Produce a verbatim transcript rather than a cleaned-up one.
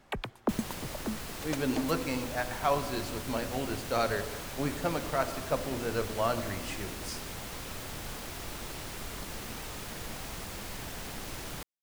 We've been looking at houses with my oldest daughter. We've come across a couple that have laundry chutes.